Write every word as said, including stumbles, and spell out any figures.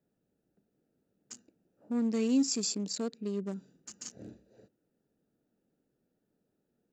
хонда инси семьсот либо